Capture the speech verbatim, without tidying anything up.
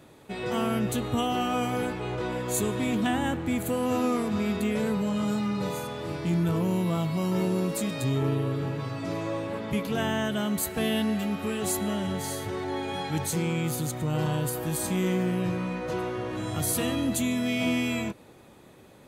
Aren't apart, so be happy for me, dear ones. You know I hold you dear. Be glad I'm spending Christmas with Jesus Christ this year. I'll send you